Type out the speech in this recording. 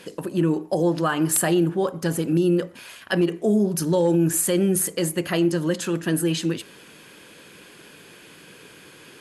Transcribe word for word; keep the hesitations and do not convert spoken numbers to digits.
you know, Auld Lang Syne, what does it mean? I mean, old long syns is the kind of literal translation which